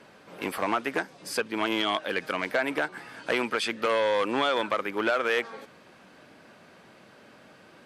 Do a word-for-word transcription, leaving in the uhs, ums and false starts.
Informática, séptimo año electromecánica. Hay un proyecto nuevo en particular de